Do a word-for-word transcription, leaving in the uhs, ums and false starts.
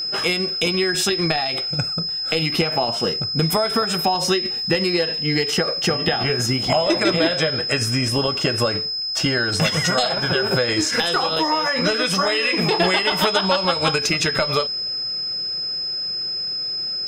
in in your sleeping bag, and you can't fall asleep. The first person to fall asleep, then you get you get cho- choked out. You get Zeke. All I can imagine is these little kids like tears like dragged to their face. Stop crying! They're just waiting, waiting for the moment when the teacher comes up.